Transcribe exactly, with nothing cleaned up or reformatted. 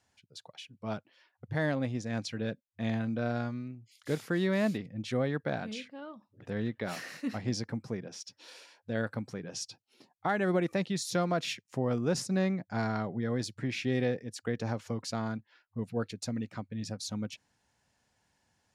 this question, but apparently he's answered it, and um, good for you, Andy. Enjoy your badge. There you go. There you go. Oh, he's a completist. They're a completist. All right, everybody. Thank you so much for listening. Uh, we always appreciate it. It's great to have folks on who have worked at so many companies, have so much